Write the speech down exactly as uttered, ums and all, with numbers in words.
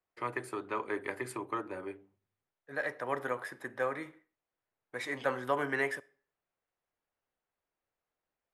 شو هتكسب الدو... هتكسب الكرة الذهبية. لا انت برضه لو كسبت الدوري، ماشي، انت مش ضامن مين هيكسب.